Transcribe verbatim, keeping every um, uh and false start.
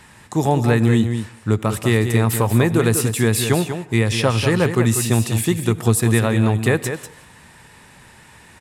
Courant de la nuit, le parquet a été informé de la situation et a chargé la police scientifique de procéder à une enquête.